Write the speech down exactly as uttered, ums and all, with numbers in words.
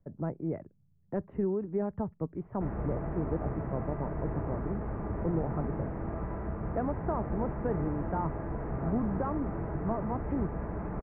Nei, jeg, jeg tror vi har tatt opp i samtlige episoder at vi skal ha banan og safari, og nå har vi sett. Jeg må starte med å spørre Rita, hvordan, hva, hva tenker